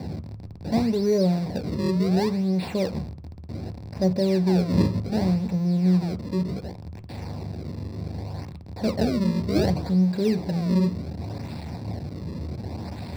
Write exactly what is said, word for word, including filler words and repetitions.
come to realize that we would be leaving you shortly, that there would be a plan in the immediate future. Her own reacting grief and